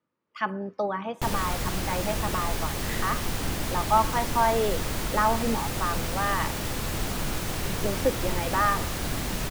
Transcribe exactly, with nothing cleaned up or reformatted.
ทำตัวให้สบาย ทำใจให้สบายก่อนนะคะ แล้วก็ค่อย ๆ เล่าให้หมอฟังว่า รู้สึกยังไงบ้าง